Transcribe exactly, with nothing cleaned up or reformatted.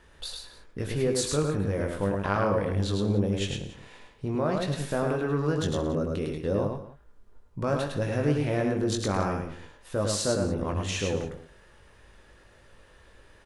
If he had spoken there for an hour in his illumination, he might have founded a religion on Ludgate Hill. But the heavy hand of his guide fell suddenly on his shoulder.